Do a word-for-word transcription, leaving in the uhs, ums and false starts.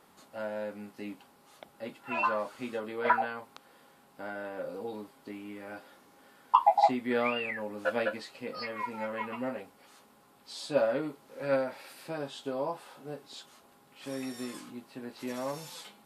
Um, the H Ps are P W M now. Uh, all of the uh, C B I and all of the Vegas kit and everything are in and running. So, uh, first off, let's show you the utility arms.